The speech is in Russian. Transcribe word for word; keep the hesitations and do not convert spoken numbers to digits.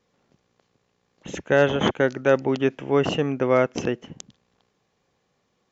скажешь когда будет восемь двадцать